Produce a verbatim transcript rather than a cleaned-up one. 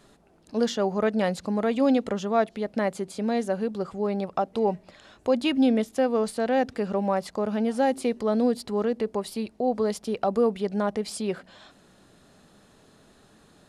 Лише у Городнянському районі проживають п'ятнадцять сімей загиблих воїнів АТО. Подібні місцеві осередки громадської організації планують створити по всій області, аби об'єднати всіх.